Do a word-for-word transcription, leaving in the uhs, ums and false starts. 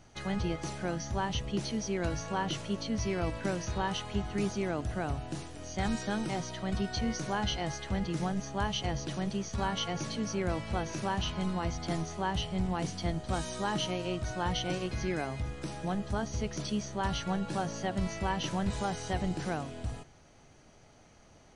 twentieths Pro slash P twenty slash P twenty Pro slash P thirty Pro, Samsung S twenty-two slash S twenty-one slash S twenty slash S twenty plus slash Hinwise ten slash Hinwise ten plus slash A eight slash A eighty, OnePlus six T slash OnePlus seven slash OnePlus seven Pro.